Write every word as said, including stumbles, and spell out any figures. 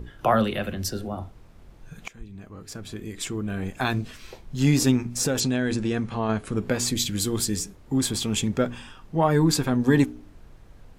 barley evidence as well. The trading network's absolutely extraordinary, and using certain areas of the empire for the best suited resources, also astonishing. But what I also found really